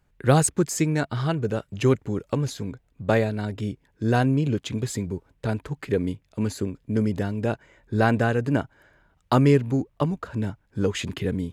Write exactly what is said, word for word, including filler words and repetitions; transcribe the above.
ꯔꯥꯖꯄꯨꯠꯁꯤꯡꯅ ꯑꯍꯥꯟꯕꯗ ꯖꯣꯙꯄꯨꯔ ꯑꯃꯁꯨꯡ ꯕꯌꯥꯅꯥꯒꯤ ꯂꯥꯟꯃꯤ ꯂꯨꯆꯤꯡꯕꯁꯤꯡꯕꯨ ꯇꯥꯟꯊꯣꯛꯈꯤꯔꯝꯃꯤ ꯑꯃꯁꯨꯡ ꯅꯨꯃꯤꯗꯥꯡꯗ ꯂꯥꯟꯗꯥꯔꯗꯨꯅ ꯑꯃꯦꯔꯕꯨ ꯑꯃꯨꯛ ꯍꯟꯅ ꯂꯧꯁꯤꯟꯈꯤꯔꯝꯃꯤ꯫